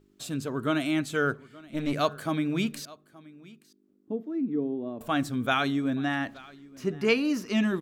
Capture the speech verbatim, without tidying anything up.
questions that we're going to answer in the upcoming weeks. Hopefully you'll uh, find some value in that. Today's interview